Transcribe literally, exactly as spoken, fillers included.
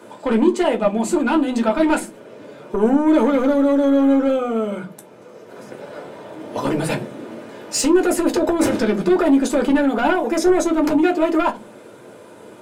これ見ちゃえばもうすぐ何のエンジンか分かります。ほらほらほらほらほらほらほら、分かりません。新型セフトコンセプトで舞踏会に行く人が気になるのかな。お客様の人のための身勝手ライトが